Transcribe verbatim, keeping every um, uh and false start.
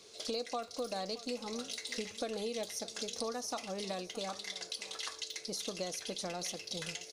Clay pot को directly हम heat पर नहीं रख सकते, थोड़ा सा ऑयल डाल के आप इसको गैस पे चढ़ा सकते हैं।